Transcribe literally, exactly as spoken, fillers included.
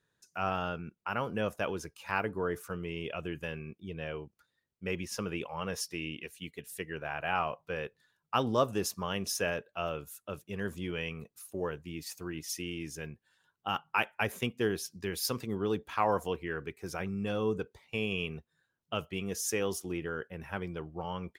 um, I don't know if that was a category for me other than, you know, maybe some of the honesty, if you could figure that out. But I love this mindset of, of interviewing for these three C's. And uh, I, I think there's, there's something really powerful here, because I know the pain of being a sales leader and having the wrong